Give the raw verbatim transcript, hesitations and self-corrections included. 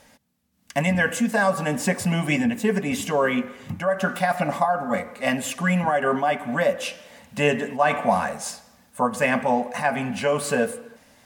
And in their two thousand six movie, The Nativity Story, director Catherine Hardwicke and screenwriter Mike Rich did likewise. For example, having Joseph